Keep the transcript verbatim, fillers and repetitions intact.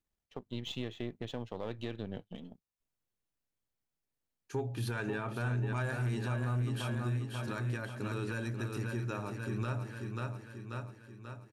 çok iyi bir şey yaşay yaşamış olarak geri dönüyorsun yani. Çok güzel Çok ya. güzel Ben ya. bayağı Ben heyecanlandım bayağı şimdi heyecanlandım Trakya hakkında, özellikle Tekirdağ hakkında.